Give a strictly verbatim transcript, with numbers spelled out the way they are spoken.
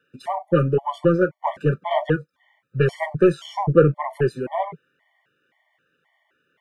cuando vas a cualquier taller, ves gente súper profesional,